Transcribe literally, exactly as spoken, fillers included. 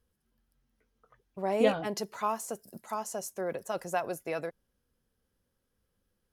Right? Yeah. And to process process through it itself, 'cause that was the other